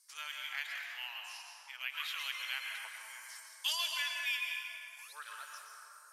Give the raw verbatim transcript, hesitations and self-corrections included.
So that would be actually lost. You know, like you show like what happens. Oh, look, man, me! Or not.